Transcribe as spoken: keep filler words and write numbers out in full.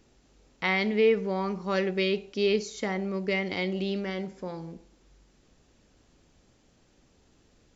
Anne Wong Holloway, K. Shanmugam and Lee Man Fong.